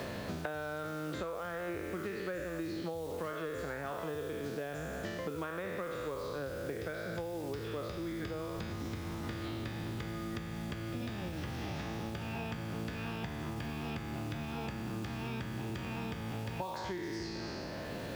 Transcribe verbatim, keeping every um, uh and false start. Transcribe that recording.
Um, so I participate in these small projects and I help a little bit with them. But my main project was uh, Big Festival, which was two weeks ago. Box trees.